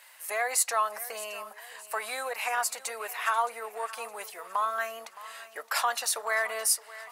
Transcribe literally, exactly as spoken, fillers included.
Very strong theme. For you, it has to do with how you're working with your mind, your conscious awareness,